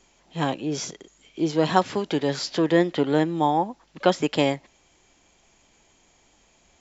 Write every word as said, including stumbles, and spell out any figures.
ya is is will helpful to the student to learn more because they can